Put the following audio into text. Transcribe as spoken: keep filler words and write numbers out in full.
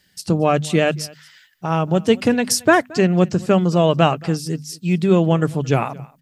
to watch yet uh, what they can expect and what the film is all about, because it's you do a wonderful job.